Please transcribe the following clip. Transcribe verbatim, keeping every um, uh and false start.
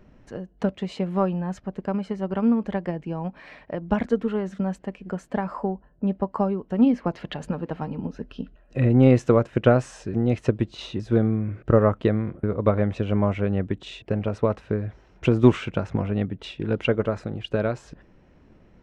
toczy się wojna, spotykamy się z ogromną tragedią, bardzo dużo jest w nas takiego strachu, niepokoju. To nie jest łatwy czas na wydawanie muzyki. Nie jest to łatwy czas. Nie chcę być złym prorokiem. Obawiam się, że może nie być ten czas łatwy. Przez dłuższy czas może nie być lepszego czasu niż teraz.